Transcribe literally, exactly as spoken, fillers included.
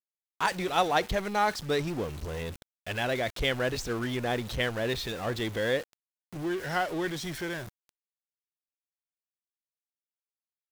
I dude, I like Kevin Knox, but he wasn't playing. And now they got Cam Reddish. They're reuniting Cam Reddish and R J Barrett. Where, how, where does he fit in?